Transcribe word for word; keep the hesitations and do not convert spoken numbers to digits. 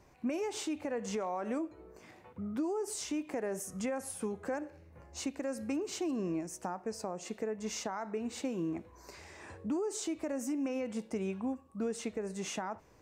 meia xícara de óleo, duas xícaras de açúcar, xícaras bem cheinhas, tá, pessoal? Xícara de chá bem cheinha. Duas xícaras e meia de trigo, duas xícaras de chá.